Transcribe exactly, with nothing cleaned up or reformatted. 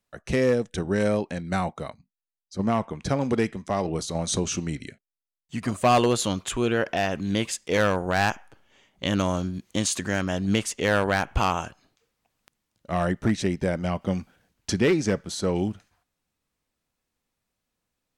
are Kev, Terrell, and Malcolm. So Malcolm, tell them where they can follow us on social media. You can follow us on Twitter at Mixed Era Rap and on Instagram at Mixed Era Rap Pod. All right, appreciate that, Malcolm. Today's episode